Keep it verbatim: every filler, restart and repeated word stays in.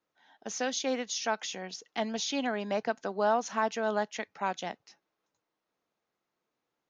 Associated structures and machinery make up the Wells Hydroelectric Project.